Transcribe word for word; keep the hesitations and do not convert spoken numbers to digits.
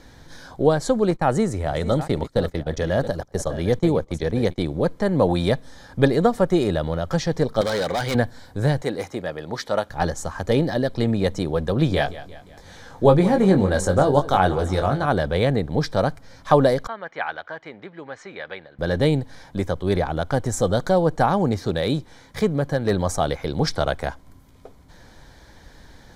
وسبل تعزيزها أيضا في مختلف المجالات الاقتصادية والتجارية والتنموية، بالإضافة إلى مناقشة القضايا الراهنة ذات الاهتمام المشترك على الساحتين الإقليمية والدولية. وبهذه المناسبة وقع الوزيران على بيان مشترك حول إقامة علاقات دبلوماسية بين البلدين لتطوير علاقات الصداقة والتعاون الثنائي خدمة للمصالح المشتركة.